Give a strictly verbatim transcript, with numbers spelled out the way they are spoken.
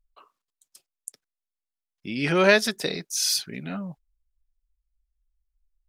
He who hesitates, we know.